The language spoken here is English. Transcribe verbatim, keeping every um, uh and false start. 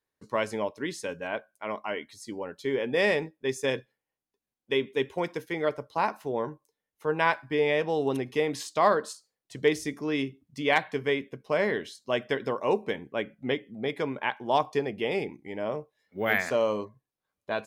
surprising all three said that. I don't, I could see one or two. And then they said they, they point the finger at the platform for not being able, when the game starts, to basically deactivate the players. Like they're, they're open, like make, make them locked in a game, you know? Wow. And so that's,